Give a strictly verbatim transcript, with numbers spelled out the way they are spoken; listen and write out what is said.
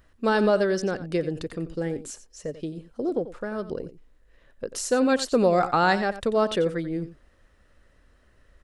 "My mother is not given to complaints," said he, a little proudly. "But so much the more I have to watch over you."